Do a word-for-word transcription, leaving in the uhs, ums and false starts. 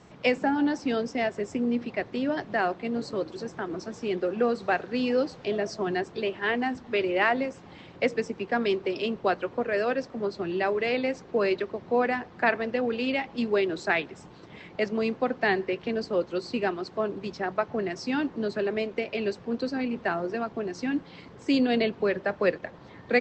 Esta donación se hace significativa dado que nosotros estamos haciendo los barridos en las zonas lejanas, veredales, específicamente en cuatro corredores como son Laureles, Coello Cocora, Carmen de Bulira y Buenos Aires. Es muy importante que nosotros sigamos con dicha vacunación, no solamente en los puntos habilitados de vacunación, sino en el puerta a puerta.